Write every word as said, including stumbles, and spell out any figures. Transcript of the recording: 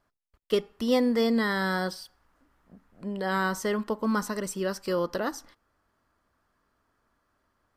que tienden a, a ser un poco más agresivas que otras.